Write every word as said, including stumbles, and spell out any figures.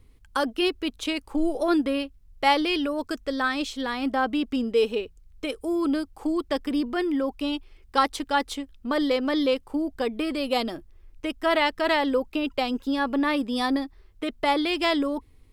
अग्गें पिच्छे खूह् होंदे पैह्‌ले लोक तलाएं शलाएं दा बी पींदे हे ते हून खूह् तकरीबन लोकें कच्छ कच्छ म्हल्ले म्हल्ले खूह् कड्ढे दे गै न ते घरै घरै लोकें टैंकियां बनाई दियां न ते पैह्‌ले गै लोक